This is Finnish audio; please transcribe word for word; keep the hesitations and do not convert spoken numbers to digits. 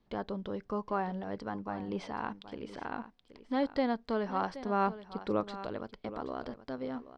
ja tuntui koko ajan löytyvän vain lisää ja lisää. Näytteenotto oli haastavaa ja tulokset olivat epäluotettavia.